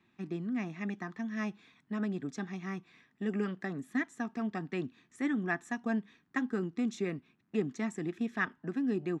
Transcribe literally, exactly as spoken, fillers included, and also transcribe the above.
Đến ngày hai mươi tám tháng hai năm hai nghìn không trăm hai mươi hai, lực lượng cảnh sát giao thông toàn tỉnh sẽ đồng loạt ra quân tăng cường tuyên truyền, kiểm tra xử lý vi phạm đối với người điều